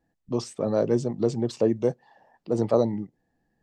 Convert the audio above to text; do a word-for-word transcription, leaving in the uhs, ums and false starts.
بُص، أنا لازم لازم لبس العيد ده لازم فعلًا